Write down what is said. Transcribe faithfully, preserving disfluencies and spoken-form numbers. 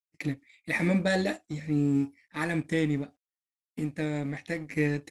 الكلام. الحمام بقى لأ، يعني عالم تاني بقى، أنت محتاج